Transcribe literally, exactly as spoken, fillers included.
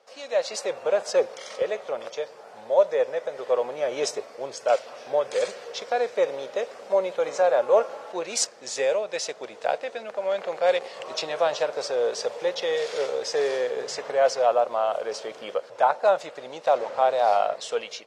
Fie de aceste brățări electronice moderne, pentru că România este un stat modern și care permite monitorizarea lor cu risc zero de securitate, pentru că în momentul în care cineva încearcă să, să plece, se, se creează alarma respectivă. Dacă am fi primit alocarea solicită,